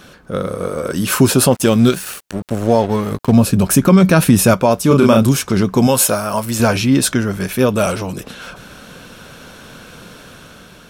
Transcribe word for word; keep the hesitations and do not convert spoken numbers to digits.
Euh, il faut se sentir neuf pour pouvoir euh, commencer. Donc c'est comme un café, c'est à partir de ma douche que je commence à envisager ce que je vais faire dans la journée.